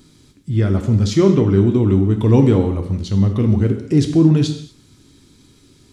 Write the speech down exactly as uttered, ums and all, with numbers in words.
y a la Fundación W W W Colombia o la Fundación Banco de la Mujer es por un estudio